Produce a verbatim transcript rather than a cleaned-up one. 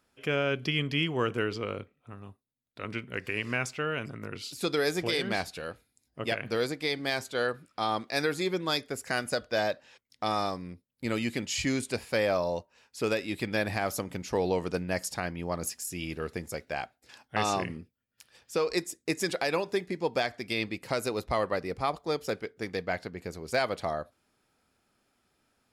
uh, D and D where there's a, I don't know, dungeon, a game master, and then there's So there is a players? game master. Okay. Yep, there is a game master. Um, and there's even like this concept that, um, you know, you can choose to fail so that you can then have some control over the next time you want to succeed or things like that. I um, see. So it's, it's, int- I don't think people backed the game because it was powered by the apocalypse. I p- think they backed it because it was Avatar.